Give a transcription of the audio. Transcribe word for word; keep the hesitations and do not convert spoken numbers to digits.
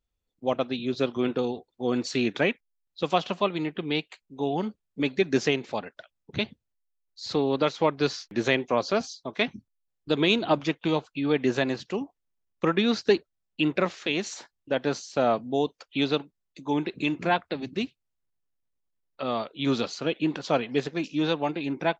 what are the user going to go and see it, right? So first of all, we need to make go on make the design for it. Okay. So that's what this design process. Okay. The main objective of U I design is to produce the interface that is uh, both user going to interact with the uh, users, right? Inter sorry, basically user want to interact